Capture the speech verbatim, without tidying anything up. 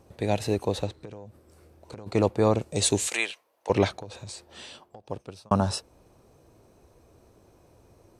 pegarse de cosas, pero creo que lo peor es sufrir por las cosas o por personas.